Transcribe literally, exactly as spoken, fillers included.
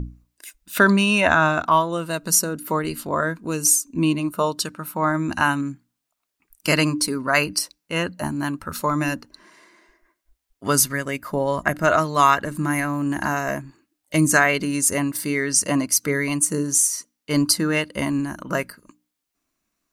For me, uh, all of episode forty-four was meaningful to perform. Um, getting to write it and then perform it was really cool. I put a lot of my own uh, anxieties and fears and experiences into it, and like